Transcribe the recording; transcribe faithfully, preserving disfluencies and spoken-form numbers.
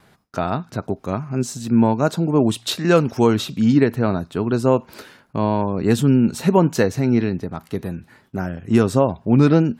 작곡가 한스 짐머가 천구백오십칠 년 구월 십이일에 태어났죠. 그래서 어, 예순세 번째 생일을 이제 맞게 된 날이어서 오늘은